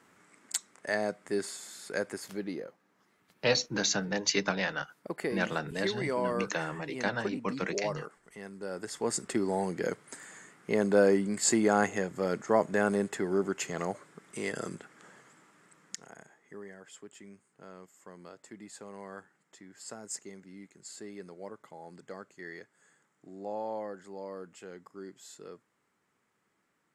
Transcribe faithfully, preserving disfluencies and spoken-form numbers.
at this at this video. És d'ascendència italiana, okay, neerlandesa, una mica americana i puertorriqueña. And uh, this wasn't too long ago. And uh, you can see I have uh, dropped down into a river channel, and uh, here we are switching uh, from uh, two D sonar to side scan view. You can see in the water column, the dark area, large, large uh, groups of